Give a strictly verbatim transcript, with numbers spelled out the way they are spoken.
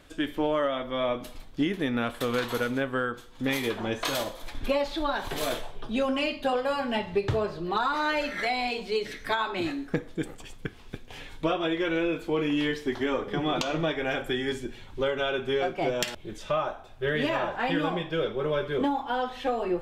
Before I've uh, eaten enough of it, but I've never made it myself. Guess what? What? You need to learn it because my days is coming. Baba, you got another twenty years to go. Come on, how am I gonna have to use it? Learn how to do it. Okay. Uh, it's hot, very yeah, hot. Here, I know. Let me do it. What do I do? No, I'll show you.